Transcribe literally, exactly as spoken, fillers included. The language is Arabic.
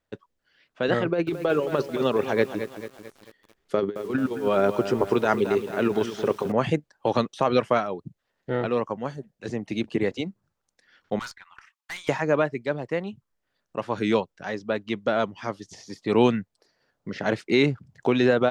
فدخل اه. بقى يجيب بقى الهوماس جينر والحاجات دي. فبيقول له كوتش المفروض اعمل ايه؟ قال له بص، رقم واحد، هو كان صعب رفيع قوي، اه. قال له رقم واحد لازم تجيب كرياتين وهوماس جينر. اي حاجه بقى تجيبها تاني رفاهيات، عايز بقى تجيب بقى محفز تستوستيرون مش عارف ايه، كل ده بقى